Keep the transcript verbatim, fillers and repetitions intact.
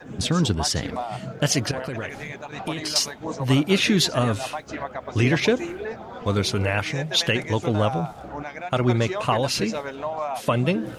Concerns are the same. That's exactly right. It's the issues of leadership, whether it's the national, state, local level. How do we make policy, funding,